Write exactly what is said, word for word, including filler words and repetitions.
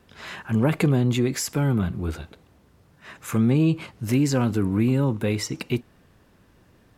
and recommend you experiment with it. For me, these are the real basic